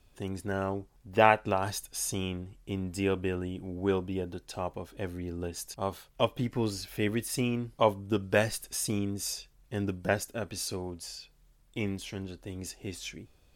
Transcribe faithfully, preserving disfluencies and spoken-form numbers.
things now, that last scene in Dear Billy will be at the top of every list of, of people's favorite scene, of the best scenes and the best episodes in Stranger Things history.